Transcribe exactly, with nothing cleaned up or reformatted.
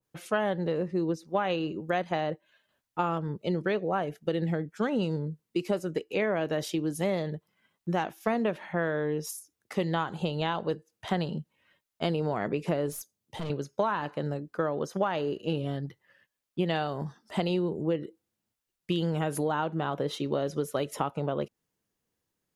friend who was white, redhead, um, in real life, but in her dream, because of the era that she was in, that friend of hers could not hang out with Penny anymore because Penny was black and the girl was white. And, you know, Penny would, being as loudmouth as she was, was like talking about like